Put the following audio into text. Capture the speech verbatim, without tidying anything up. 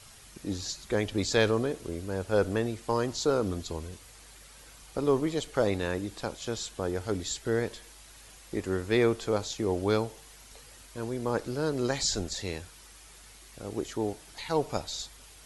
is going to be said on it. We may have heard many fine sermons on it. But Lord, we just pray now you touch us by your Holy Spirit. You'd reveal to us your will. And we might learn lessons here uh, which will help us